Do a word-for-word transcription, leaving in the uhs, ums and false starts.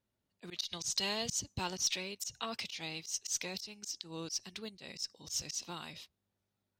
Original stairs, balustrades, architraves, skirtings, doors and windows also survive.